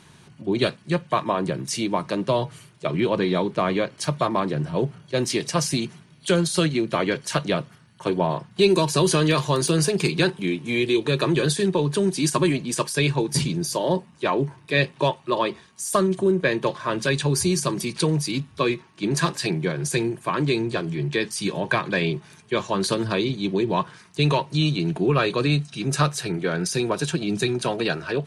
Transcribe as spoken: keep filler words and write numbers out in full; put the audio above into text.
每日一百萬人次或更多。由於我哋有大約七百萬人口，因此測試將需要大約七日。佢話英國首相約翰遜星期一如預料嘅咁樣宣布終止十一月二十四號前所有嘅國內新冠病毒限制措施，甚至終止對檢測呈陽性反應人員嘅自我隔離。約翰遜喺議會話，英國依然鼓勵嗰啲檢測呈陽性或者出現症狀嘅人喺屋